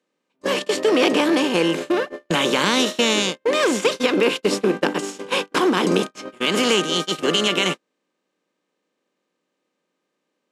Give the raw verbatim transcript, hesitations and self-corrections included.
Möchtest du mir gerne helfen? Na ja, ich, äh... Na sicher möchtest du das. Komm mal mit. Hören Sie, Lady, ich würde Ihnen ja gerne...